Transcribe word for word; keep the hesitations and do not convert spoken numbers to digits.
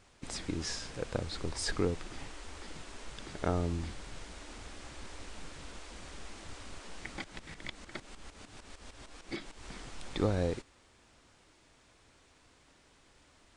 It feels that I was going to screw up. Um, do I